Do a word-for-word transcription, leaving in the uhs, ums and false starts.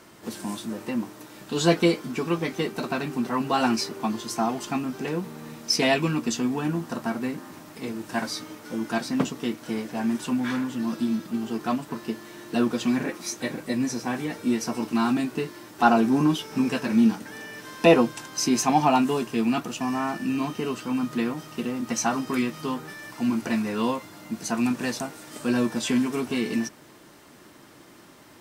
desconocen del tema. Entonces hay que, yo creo que hay que tratar de encontrar un balance cuando se está buscando empleo. Si hay algo en lo que soy bueno, tratar de educarse, educarse en eso que, que realmente somos buenos y, no, y, y nos educamos, porque la educación es, es, es necesaria y desafortunadamente para algunos nunca termina. Pero si estamos hablando de que una persona no quiere buscar un empleo, quiere empezar un proyecto como emprendedor, empezar una empresa, pues la educación yo creo que en